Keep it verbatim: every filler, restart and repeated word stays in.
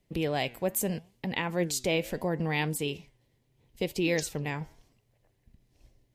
be like? What's an, an average day for Gordon Ramsay fifty years from now?